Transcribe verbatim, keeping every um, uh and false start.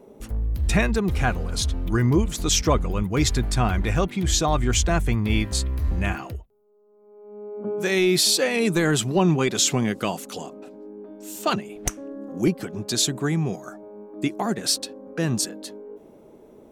Tandem Catalyst removes the struggle and wasted time to help you solve your staffing needs now. They say there's one way to swing a golf club. Funny, we couldn't disagree more. The artist bends it.